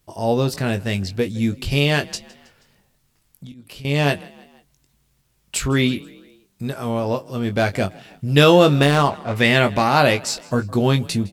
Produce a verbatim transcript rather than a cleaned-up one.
all those kind of things. But you can't, you can't treat, no, well, let me back up. No amount of antibiotics are going to